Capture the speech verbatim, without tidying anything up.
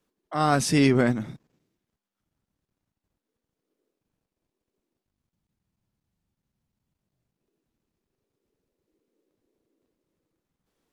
Ah, sí, bueno.